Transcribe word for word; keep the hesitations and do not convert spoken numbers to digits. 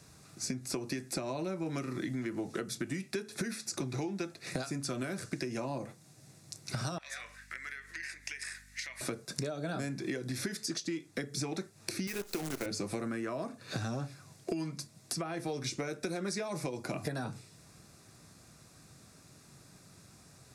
sind so die Zahlen, wo man irgendwie, wo etwas bedeutet, fünfzig und hundert, ja. sind so nahe bei den Jahren. Aha. Also, wenn wir wöchentlich arbeiten. Ja, genau. Wir haben ja die fünfzigste Episode gefeiert, ungefähr so vor einem Jahr. Aha. Und zwei Folgen später haben wir ein Jahr voll gehabt. Genau.